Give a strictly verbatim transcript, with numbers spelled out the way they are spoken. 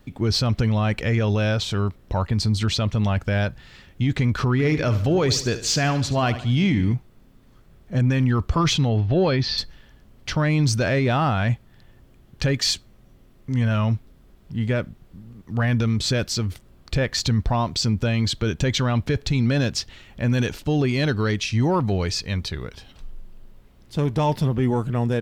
with something like A L S or Parkinson's or something like that, you can create a voice that sounds like you, and then your personal voice trains the A I, takes, you know, you got random sets of text and prompts and things, but it takes around fifteen minutes, and then it fully integrates your voice into it. So Dalton will be working on that